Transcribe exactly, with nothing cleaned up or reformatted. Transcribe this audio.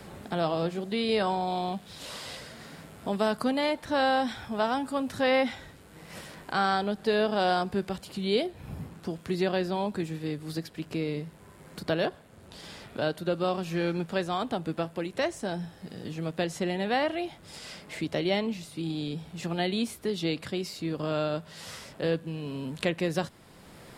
Alors aujourd'hui, on, on va connaître, on va rencontrer un auteur un peu particulier pour plusieurs raisons que je vais vous expliquer tout à l'heure. Bah, tout d'abord, je me présente un peu par politesse. Je m'appelle Selene Verri, je suis italienne, je suis journaliste, j'ai écrit sur euh, euh, quelques articles